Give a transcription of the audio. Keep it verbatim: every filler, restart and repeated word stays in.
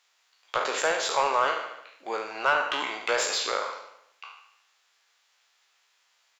But the fans online will not do invest as well.